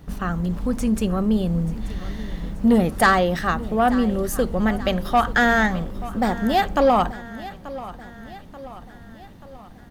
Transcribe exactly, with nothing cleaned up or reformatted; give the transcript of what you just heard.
ฟังมินพูดจริงๆว่ามินเหนื่อยใจค่ะเพราะว่ามินรู้สึกว่ามันเป็นข้ออ้างแบบเนี้ยตลอด